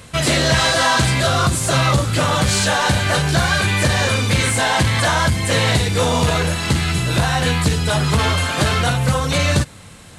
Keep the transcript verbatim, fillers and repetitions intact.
Till alla de som korsar Atlanten, visat att det går. Världen tittar på, ända från